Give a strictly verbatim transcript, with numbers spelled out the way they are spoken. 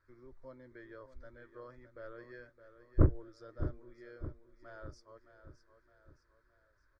شروع کنیم به یافتن راهی برای پل زدن روی مرزها.